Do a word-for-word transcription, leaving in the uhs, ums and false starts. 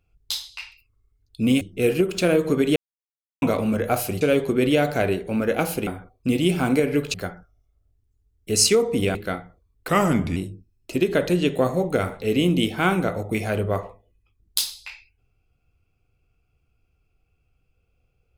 ni eriri kukirayo kuberya nga omuri Afrika kirayo kuberya kare omuri Afrika nirihanga eriri kukika Ethiopia kandi tirikategekwa hoga erindi hanga okwiharibaho.